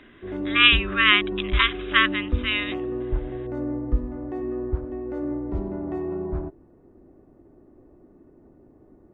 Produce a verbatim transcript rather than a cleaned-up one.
Lay red in F seven soon.